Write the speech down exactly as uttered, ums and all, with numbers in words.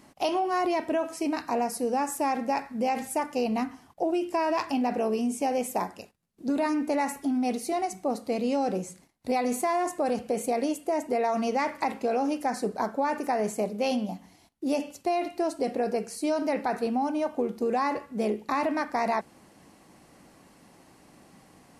en un área próxima a la ciudad sarda de Arsakena, ubicada en la provincia de Sake. Durante las inmersiones posteriores realizadas por especialistas de la Unidad Arqueológica Subacuática de Cerdeña y expertos de protección del patrimonio cultural del Arma Carabela,